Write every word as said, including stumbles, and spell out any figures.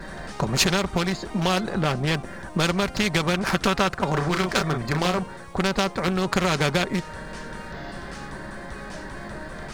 ኮሚሽነር ፖሊስ ማል ላንየን መርመርቲ ገበን ሕቶታት ከቅርቡልን ቀድሚ ምጅማሮም ኩነታት ጥዕንኡ ክረጋጋ